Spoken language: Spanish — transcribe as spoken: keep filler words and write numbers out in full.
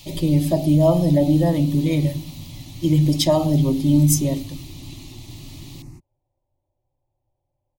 que, fatigados de la vida aventurera y despechados del botín incierto,